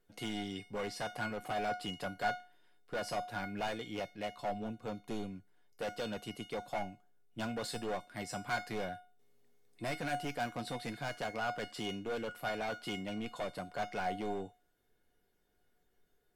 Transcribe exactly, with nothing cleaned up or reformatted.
ที่บริษัททางรถไฟลาวจีนจำกัดเพื่อสอบถามรายละเอียดและข้อมูลเพิ่มเติมแต่เจ้าหน้าที่ที่เกี่ยวข้องยังบ่สะดวกให้สัมภาษณ์เทื่อในขณะที่การขนส่งสินค้าจากลาวไปจีนด้วยรถไฟลาวจีนยังมีข้อจำกัดหลายอยู่